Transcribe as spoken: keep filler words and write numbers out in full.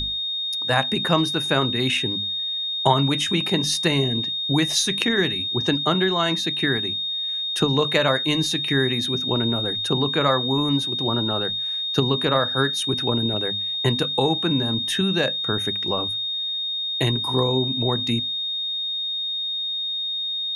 that becomes the foundation on which we can stand with security, with an underlying security, to look at our insecurities with one another, to look at our wounds with one another, to look at our hurts with one another, and to open them to that perfect love and grow more deep.